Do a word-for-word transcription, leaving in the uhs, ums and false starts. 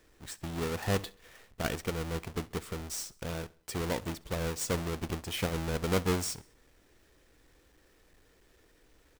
it's the year ahead. That is going to make a big difference uh, to a lot of these players. Some will begin to shine more than others.